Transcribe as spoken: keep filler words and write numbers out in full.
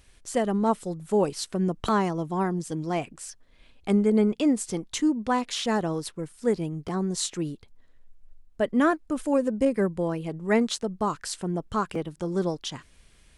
said a muffled voice from the pile of arms and legs, and in an instant two black shadows were flitting down the street. But not before the bigger boy had wrenched the box from the pocket of the little chap.